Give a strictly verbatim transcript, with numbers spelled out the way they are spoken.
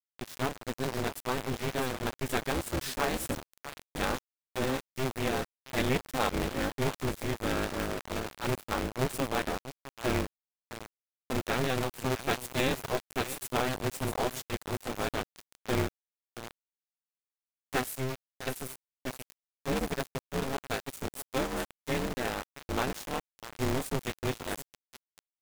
Wir sind in der zweiten Liga mit dieser ganzen Scheiße, ja, äh, die wir erlebt haben, äh, inklusive äh, Anfang und so weiter. Ähm, und dann ja noch von Platz elf auf Platz zwei und zum Aufstieg und so weiter. Ähm, das, das ist das irgendwie das Gefühl, da ist ein Zwölfer in der Mannschaft, die müssen sich nicht erst